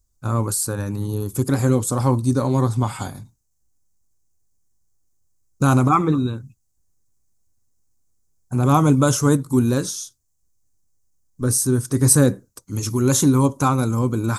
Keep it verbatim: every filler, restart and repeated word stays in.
اه بس يعني فكرة حلوة بصراحة وجديدة، أول مرة أسمعها يعني. لا أنا بعمل أنا بعمل بقى شوية جلاش، بس بافتكاسات، مش جلاش اللي هو بتاعنا اللي هو باللحمة.